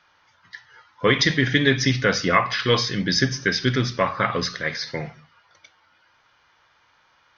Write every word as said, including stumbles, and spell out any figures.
Heute befindet sich das Jagdschloss im Besitz des Wittelsbacher Ausgleichsfonds.